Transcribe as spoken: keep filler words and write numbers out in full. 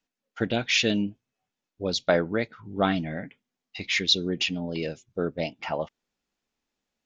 Production was by Rick Reinert, Pictures originally of Burbank, California.